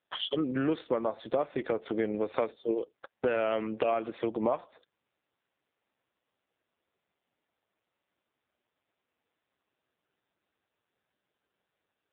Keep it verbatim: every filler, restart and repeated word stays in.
schon Lust, mal nach Südafrika zu gehen. Was hast du ähm, da alles so gemacht?